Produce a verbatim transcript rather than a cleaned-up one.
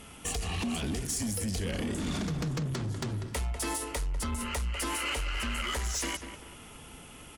Alexis D J.